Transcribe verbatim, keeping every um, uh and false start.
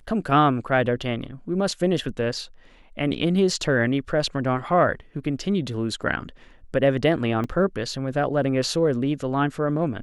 "Come, come," cried D'Artagnan, "we must finish with this." And in his turn he pressed Mordaunt hard, who continued to lose ground, but evidently on purpose and without letting his sword leave the line for a moment.